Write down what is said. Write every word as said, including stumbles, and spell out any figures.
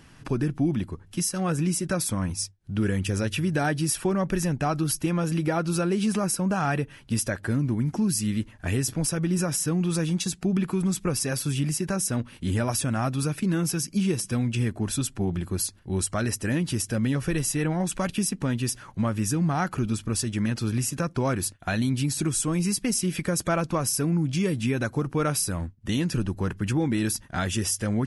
Poder Público, que são as licitações. Durante as atividades, foram apresentados temas ligados à legislação da área, destacando, inclusive, a responsabilização dos agentes públicos nos processos de licitação e relacionados a finanças e gestão de recursos públicos. Os palestrantes também ofereceram aos participantes uma visão macro dos procedimentos licitatórios, além de instruções específicas para atuação no dia a dia da corporação. Dentro do Corpo de Bombeiros, a gestão